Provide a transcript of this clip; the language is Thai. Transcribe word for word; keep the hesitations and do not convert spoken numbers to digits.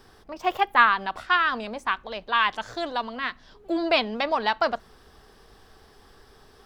ไม่ใช่แค่จานนะผ้ามันยังไม่ซักเลยลาจะขึ้นแล้วมั้งน่ะกูเหม็นไปหมดแล้วเปิด